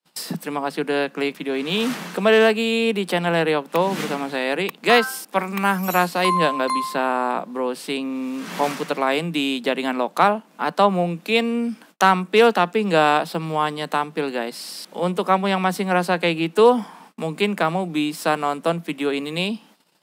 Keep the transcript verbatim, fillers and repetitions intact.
Terima kasih udah klik video ini. Kembali lagi di channel Eri Okto bersama saya Eri. Guys, pernah ngerasain nggak nggak bisa browsing komputer lain di jaringan lokal? Atau mungkin tampil tapi nggak semuanya tampil guys. Untuk kamu yang masih ngerasa kayak gitu, mungkin kamu bisa nonton video ini nih.